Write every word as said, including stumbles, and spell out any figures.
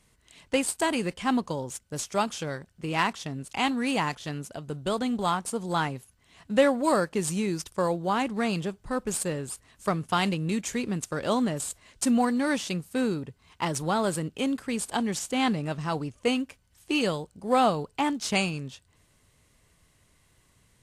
They study the chemicals, the structure, the actions, and reactions of the building blocks of life. Their work is used for a wide range of purposes, from finding new treatments for illness to more nourishing food, as well as an increased understanding of how we think, feel, grow, and change.